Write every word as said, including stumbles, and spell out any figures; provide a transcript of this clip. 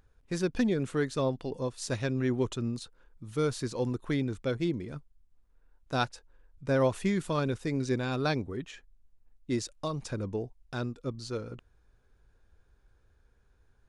His opinion, for example, of Sir Henry Wotton's Verses on the Queen of Bohemia, that there are few finer things in our language, is untenable and absurd.